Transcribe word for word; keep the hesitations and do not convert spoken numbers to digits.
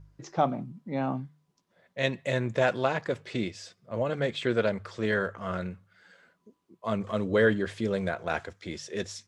it's coming, you know. And and that lack of peace, I want to make sure that I'm clear on on on where you're feeling that lack of peace. It's